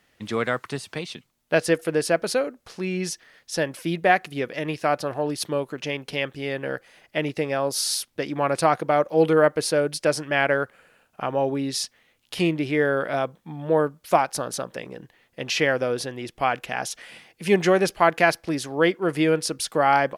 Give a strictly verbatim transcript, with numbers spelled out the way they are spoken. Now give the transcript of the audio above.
enjoyed our participation. That's it for this episode. Please send feedback if you have any thoughts on Holy Smoke or Jane Campion or anything else that you want to talk about. Older episodes, doesn't matter. I'm always keen to hear uh, more thoughts on something and, and share those in these podcasts. If you enjoy this podcast, please rate, review, and subscribe